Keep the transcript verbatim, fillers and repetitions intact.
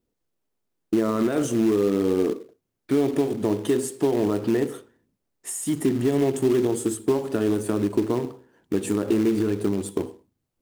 Il y a un âge où, euh, peu importe dans quel sport on va te mettre, si tu es bien entouré dans ce sport, que tu arrives à te faire des copains, bah, tu vas aimer directement le sport.